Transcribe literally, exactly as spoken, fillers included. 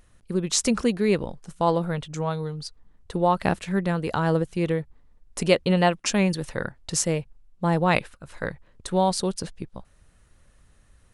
It would be distinctly agreeable to follow her into drawing rooms, to walk after her down the aisle of a theatre, to get in and out of trains with her, to say, "my wife" of her, to all sorts of people.